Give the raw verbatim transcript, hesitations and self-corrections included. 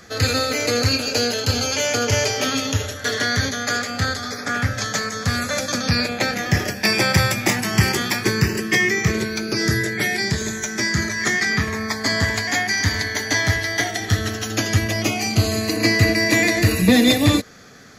Benim